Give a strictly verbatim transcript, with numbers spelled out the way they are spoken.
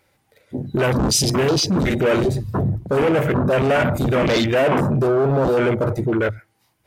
Las necesidades individuales pueden afectar la idoneidad de un modelo en particular.